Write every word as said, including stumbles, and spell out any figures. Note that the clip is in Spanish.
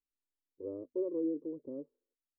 Hola, hola Roger, ¿cómo estás?